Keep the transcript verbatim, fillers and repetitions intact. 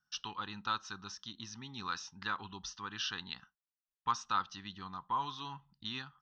что ориентация доски изменилась для удобства решения. Поставьте видео на паузу и